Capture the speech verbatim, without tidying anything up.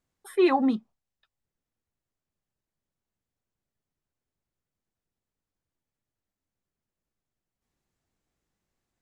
filme.